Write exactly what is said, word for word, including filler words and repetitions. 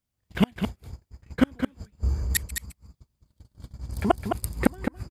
Come on, come on. Come on, come on. Come on, come on. Come on, come on.